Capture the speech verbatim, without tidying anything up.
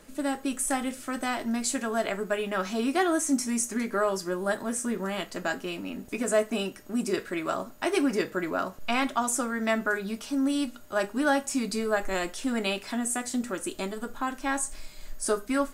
For that, be excited for that, and make sure to let everybody know, hey, you gotta listen to these three girls relentlessly rant about gaming, because I think we do it pretty well. I think we do it pretty well. And also remember, you can leave, like, we like to do like a Q and A kind of section towards the end of the podcast, so feel